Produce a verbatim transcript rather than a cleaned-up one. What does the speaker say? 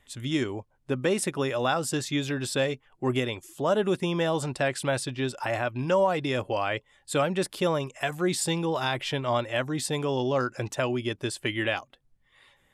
view that basically allows this user to say, we're getting flooded with emails and text messages. I have no idea why. So I'm just killing every single action on every single alert until we get this figured out.